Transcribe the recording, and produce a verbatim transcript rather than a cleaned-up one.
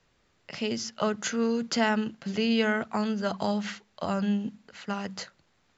He's a true team player on the off and flat.